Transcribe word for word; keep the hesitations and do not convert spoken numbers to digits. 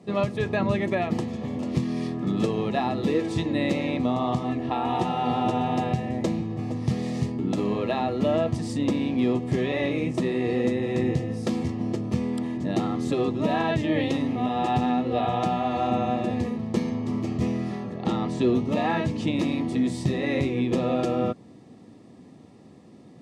Worship them, look at them. Lord, I lift your name on high. Lord, I love to sing your praises. I'm so glad you're in my life. I'm so glad you came to save us.